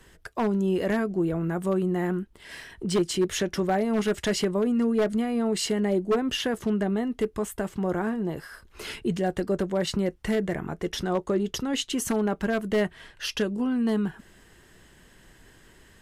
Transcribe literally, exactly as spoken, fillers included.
oni reagują na wojnę. Dzieci przeczuwają, że w czasie wojny ujawniają się najgłębsze fundamenty postaw moralnych i dlatego to właśnie te dramatyczne okoliczności są naprawdę szczególnym